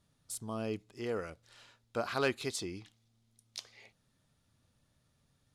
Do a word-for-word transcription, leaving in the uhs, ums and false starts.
It's my era. But Hello Kitty...